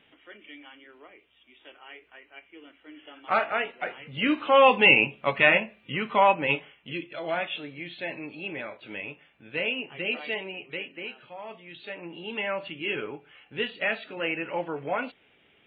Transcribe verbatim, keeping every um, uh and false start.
infringing on your rights. You said, I, I, I feel infringed on my I, rights. I, I, you called me, okay? You called me. You, oh, actually, you sent an email to me. They they sent me, they, they called you, sent an email to you. This escalated over one